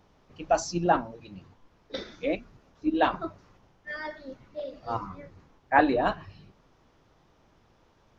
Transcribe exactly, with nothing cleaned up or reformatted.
kita silang begini. Oke, okay? Silang. Ah, kali ya.